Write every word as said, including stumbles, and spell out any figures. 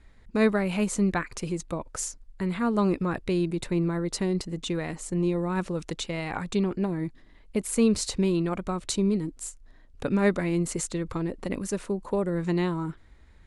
Mowbray hastened back to his box, and how long it might be between my return to the Jewess and the arrival of the chair I do not know. It seemed to me not above two minutes, but Mowbray insisted upon it that it was a full quarter of an hour.